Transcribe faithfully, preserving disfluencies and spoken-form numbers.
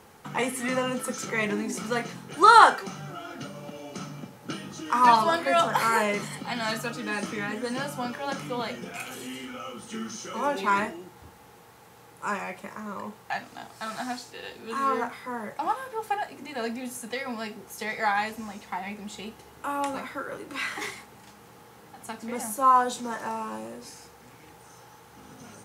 I used to do that in sixth grade, and they used to be like, look! Oh, there's one girl. My eyes. I know, it's such a bad for your eyes, but there's one girl that could go like. I want to try. I, I can't. Ow. I don't know. I don't know how she did it. It was oh, weird. That hurt. I wonder if people find out you can do that. Like, you just sit there and like stare at your eyes and like try to make them shake. Oh, like, that hurt really bad. That sucks for you. Massage my eyes.